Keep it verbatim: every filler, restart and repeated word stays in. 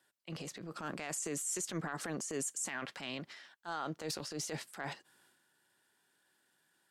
in case people can't guess, is system preferences, sound pane. Um, there's also diff pre-